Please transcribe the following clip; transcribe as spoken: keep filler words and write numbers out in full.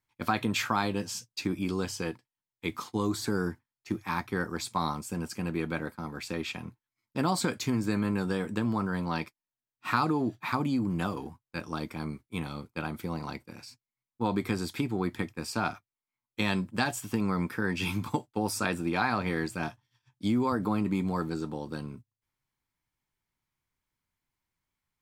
if I can try to to elicit a closer to accurate response, then it's going to be a better conversation. And also it tunes them into their, them wondering like, how do, how do you know that like I'm, you know, that I'm feeling like this? Well, because as people, we pick this up. And that's the thing we're encouraging both, both sides of the aisle here is that you are going to be more visible than